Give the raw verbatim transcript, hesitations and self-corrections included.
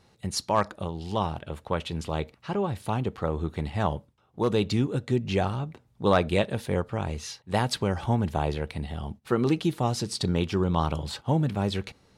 and spark a lot of questions like, how do I find a pro who can help? Will they do a good job? Will I get a fair price? That's where HomeAdvisor can help. From leaky faucets to major remodels, HomeAdvisor can